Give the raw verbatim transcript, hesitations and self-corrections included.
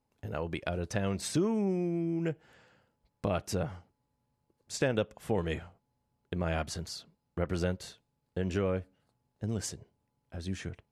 and I will be out of town soon. But uh, stand up for me in my absence. Represent, enjoy, and listen, as you should.